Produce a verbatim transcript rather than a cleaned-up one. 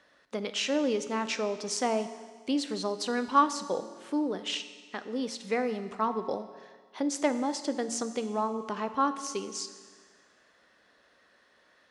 then it surely is natural to say, these results are impossible, foolish, at least very improbable. Hence there must have been something wrong with the hypotheses.